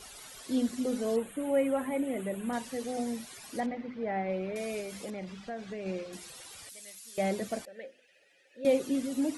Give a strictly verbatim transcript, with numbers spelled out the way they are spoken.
Incluso sube y baja el nivel del mar según las necesidades enérgicas de, de energía del departamento. Y, y eso es muy